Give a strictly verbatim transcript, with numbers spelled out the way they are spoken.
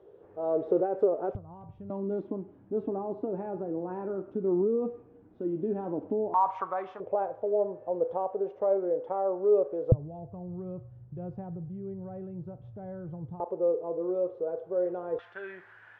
Um, so that's a that's an option on this one. This one also has a ladder to the roof, so you do have a full observation platform on the top of this trailer. The entire roof is a walk-on roof. It does have the viewing railings upstairs on top of the of the roof, so that's very nice too.